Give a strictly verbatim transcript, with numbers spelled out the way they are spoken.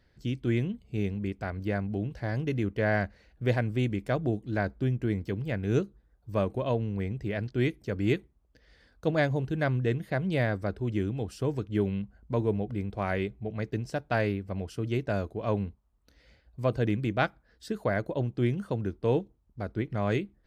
Chí Tuyến hiện bị tạm giam bốn tháng để điều tra về hành vi bị cáo buộc là tuyên truyền chống nhà nước. Vợ của ông Nguyễn Thị Ánh Tuyết cho biết. Công an hôm thứ Năm đến khám nhà và thu giữ một số vật dụng, bao gồm một điện thoại, một máy tính xách tay và một số giấy tờ của ông. Vào thời điểm bị bắt, sức khỏe của ông Tuyến không được tốt, bà Tuyết nói.